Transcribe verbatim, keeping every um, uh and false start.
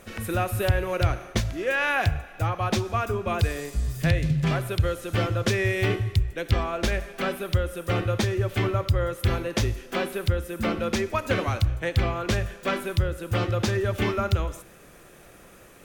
Selassie, I know that. Yeah, daba dooba dooba day. Hey, vice versa, Branda B. They call me vice versa, Branda B. You're full of personality. Vice versa, Branda B. What general? Hey, call me vice versa, Branda B. You're full of nuts.